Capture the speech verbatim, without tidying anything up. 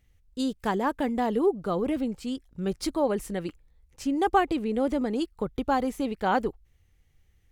ఈ కళాఖండాలు గౌరవించి, మెచ్చుకోవలసినవి, చిన్నపాటి వినోదమని కొట్టిపారేసేవి కాదు.